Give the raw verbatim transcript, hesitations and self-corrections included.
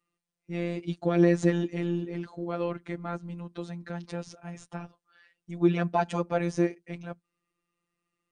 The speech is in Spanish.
Eh, ¿y cuál es el, el, el jugador que más minutos en canchas ha estado? Y William Pacho aparece en la